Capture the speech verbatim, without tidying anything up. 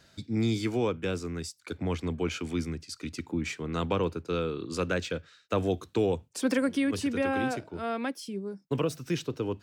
не его обязанность как можно больше вызнать из критикующего. Наоборот, это задача того, кто Смотри, какие у тебя мотивы. Ну, просто ты что-то вот